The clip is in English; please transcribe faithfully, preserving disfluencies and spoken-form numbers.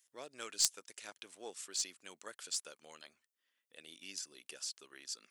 Rod noticed that the captive wolf received no breakfast that morning, and he easily guessed the reason.